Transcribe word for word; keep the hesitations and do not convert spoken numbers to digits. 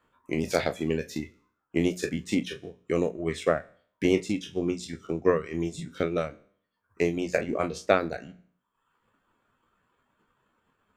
You need to have humility. You need to be teachable. You're not always right. Being teachable means you can grow. It means you can learn. It means that you understand that you,